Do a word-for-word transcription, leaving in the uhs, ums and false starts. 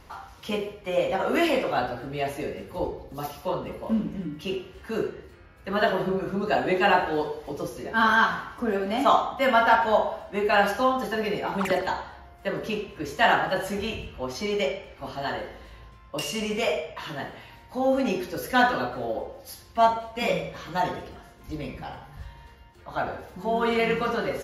蹴って、だから上辺とかだと踏みやすいよね。こう巻き込んでこう、うんうん、キックでまたこう踏む踏むから上からこう落とすやん。ああこれをね。そうでまたこう上からストーンとした時にあ踏んじゃった。でもキックしたらまた次こう尻でこう離れる。お尻で離れる。こういうふうにいくとスカートがこう突っ張って離れてきます。地面から。わかる？こう入れることで